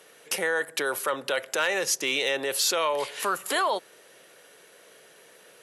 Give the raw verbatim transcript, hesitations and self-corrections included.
character from Duck Dynasty? And if so... For Phil...